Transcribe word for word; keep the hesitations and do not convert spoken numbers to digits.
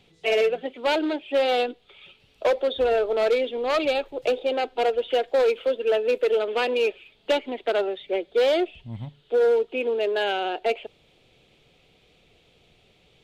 Ε, το φεστιβάλ μας, ε, όπως γνωρίζουν όλοι, έχουν, έχει ένα παραδοσιακό ύφος, δηλαδή περιλαμβάνει τέχνες παραδοσιακές mm-hmm. που τείνουν να εξαρτηθούν